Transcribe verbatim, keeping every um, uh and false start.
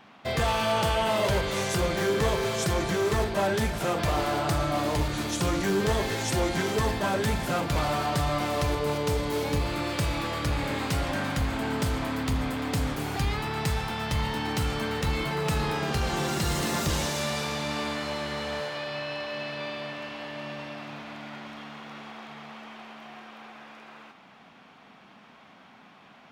Στο Euro, στο Europa League θα πάω. Στο Euro, στο Europa League θα πάω.